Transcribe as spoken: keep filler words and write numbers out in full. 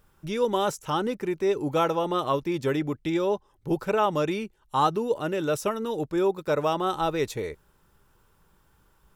વાનગીઓમાં સ્થાનિક રીતે ઉગાડવામાં આવતી જડીબુટ્ટીઓ, ભૂખરા મરી, આદુ અને લસણનો ઉપયોગ કરવામાં આવે છે.